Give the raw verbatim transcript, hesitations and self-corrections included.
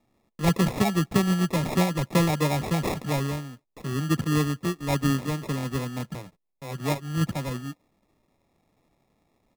La question de communication, de la collaboration citoyenne, c'est une des priorités. La deuxième, c'est l'environnement. On doit mieux travailler